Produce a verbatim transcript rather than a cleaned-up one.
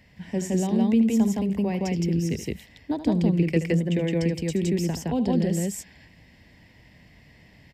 has, has long been, been something quite elusive, not, not only because the majority of tulips are odorless,